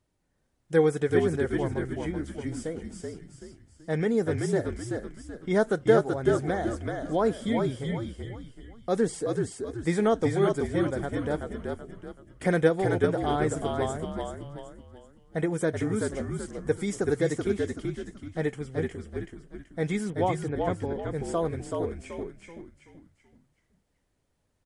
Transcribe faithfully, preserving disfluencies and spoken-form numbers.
There was a division therefore among the Jews for the saints. And many of them said, He hath the devil and is mad. Why hear ye him? Others said, These are not the words of him that hath the devil. Can a devil open the eyes of the blind? And it was at Jerusalem, the feast of the dedication, and it was winter. And Jesus walked in the temple in Solomon's porch.